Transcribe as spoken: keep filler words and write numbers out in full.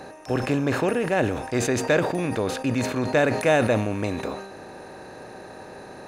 Porque el mejor regalo es estar juntos y disfrutar cada momento.